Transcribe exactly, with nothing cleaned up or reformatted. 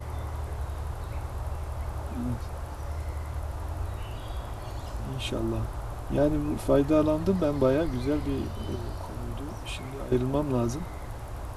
Evet. İnşallah. Yani faydalandım ben, bayağı güzel bir konuydu. Şimdi ayrılmam lazım.